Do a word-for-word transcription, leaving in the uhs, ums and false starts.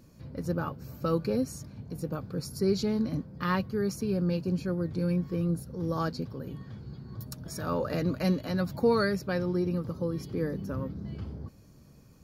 It's about focus. It's about precision and accuracy and making sure we're doing things logically. So, and, and, and of course, by the leading of the Holy Spirit. So